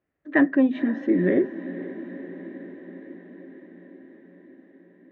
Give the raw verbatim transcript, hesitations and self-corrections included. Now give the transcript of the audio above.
Quanto tempo que a gente não se vê?